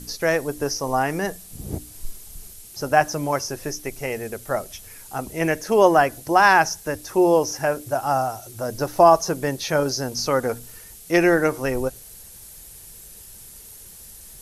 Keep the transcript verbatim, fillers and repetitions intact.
straight with this alignment. So that's a more sophisticated approach. Um, in a tool like BLAST, the tools have, the, uh, the defaults have been chosen sort of iteratively with